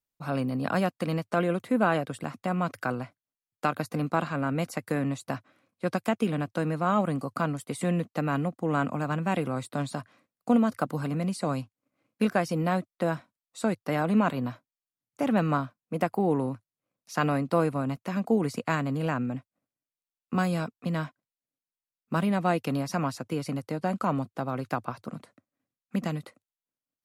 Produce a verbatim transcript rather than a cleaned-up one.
rauhallinen ja ajattelin, että oli ollut hyvä ajatus lähteä matkalle. Tarkastelin parhaillaan metsäköynnöstä, jota kätilönä toimiva aurinko kannusti synnyttämään nupullaan olevan väriloistonsa, kun matkapuhelimeni soi. Vilkaisin näyttöä, soittaja oli Marina. Terve maa, mitä kuuluu? Sanoin toivoin, että hän kuulisi ääneni lämmön. Maija, minä... Marina vaikeni ja samassa tiesin, että jotain kammottavaa oli tapahtunut. Mitä nyt?